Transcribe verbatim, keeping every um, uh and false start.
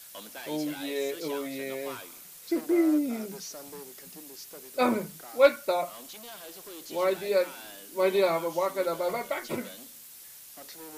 我们再一起来思想神的话语。Um, what the? Why do you, why do you have a walk in the back?